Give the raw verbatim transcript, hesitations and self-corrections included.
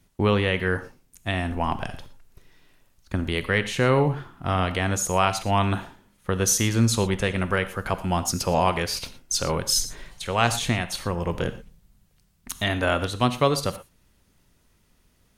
Will Yeager, and Wombat. It's going to be a great show. Uh, again, it's the last one for this season, so we'll be taking a break for a couple months until August. So it's it's your last chance for a little bit. And uh, there's a bunch of other stuff